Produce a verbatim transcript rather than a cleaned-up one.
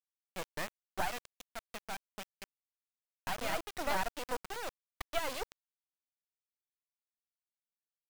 Why don't you focus on thinking? I mean, I think a lot of people do. Yeah, you